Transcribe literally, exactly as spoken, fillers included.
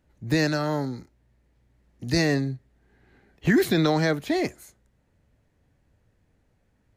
then um, then Houston don't have a chance.